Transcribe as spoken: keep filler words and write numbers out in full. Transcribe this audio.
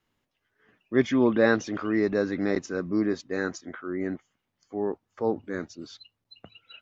Ritual dance in Korea designates a Buddhist dance in Korean folk dances.